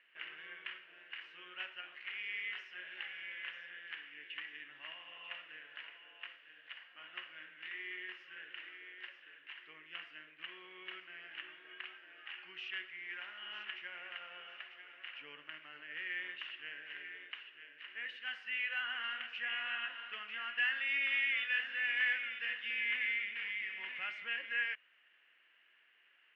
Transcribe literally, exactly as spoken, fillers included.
صورتم خیسه یکی این حاله منو بنویسه دنیا زندونه گوشه گیرم کرد جرم من عشقه عشق اسیرم کرد دنیا دلیل زندگیمو پس بده